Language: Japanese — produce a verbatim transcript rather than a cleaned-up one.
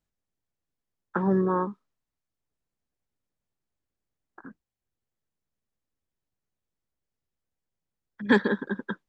あ、ほんま。